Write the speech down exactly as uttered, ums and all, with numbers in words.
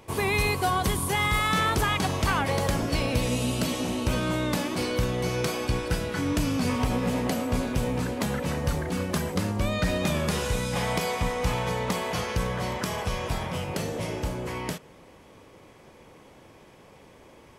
Because it sounds like a party to me.